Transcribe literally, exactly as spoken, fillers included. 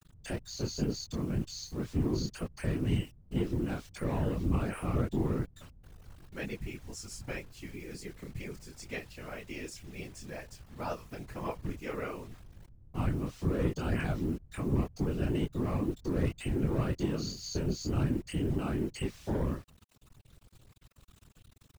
Texas Instruments refused to pay me, even after all of my hard work. Many people suspect you use your computer to get your ideas from the internet, rather than come up with your own. I'm afraid I haven't come up with any groundbreaking new ideas since nineteen ninety-four.